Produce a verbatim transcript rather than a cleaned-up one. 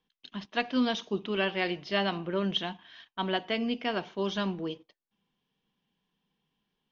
Es tracta d'una escultura realitzada en bronze amb la tècnica de fosa en buit.